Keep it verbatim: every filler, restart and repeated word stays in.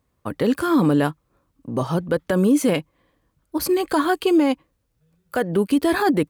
Hotel کا عملہ بہت بدتمیز ہے۔ اس نے کہا کہ میں کدو کی طرح دکھ